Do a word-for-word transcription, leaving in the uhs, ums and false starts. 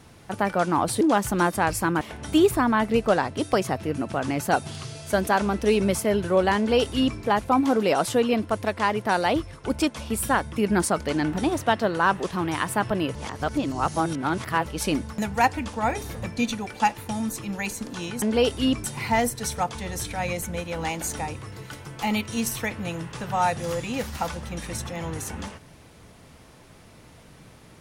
दर्ता गर्न असुविधा वा समाचार सामग्री ती सामग्रीको लागि पैसा तिर्नुपर्नेछ। सञ्चार मन्त्री मिसेल रोलान्डले यी प्लेटफर्महरूले अस्ट्रेलियन पत्रकारितालाई उचित हिस्सा तिर्न सक्दैनन् भने यसबाट लाभ उठाउने आशा पनि The rapid growth of digital platforms in recent years has disrupted Australia's media landscape and it is threatening the viability of public interest journalism.